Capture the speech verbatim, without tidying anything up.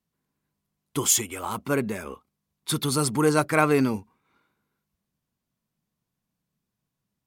To si dělá prdel. Co to zas bude za kravinu?